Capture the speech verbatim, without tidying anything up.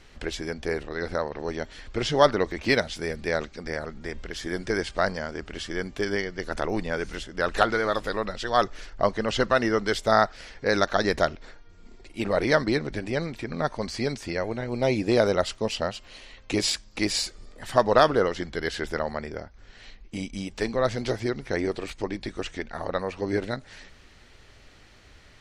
presidente Rodríguez de la Borbolla, pero es igual de lo que quieras, de, de, de, de presidente de España, de presidente de, de Cataluña, de, de alcalde de Barcelona, es igual, aunque no sepa ni dónde está eh, la calle tal. Y lo harían bien, tendrían, tienen una conciencia, una, una idea de las cosas que es, que es favorable a los intereses de la humanidad. Y, y tengo la sensación que hay otros políticos que ahora nos gobiernan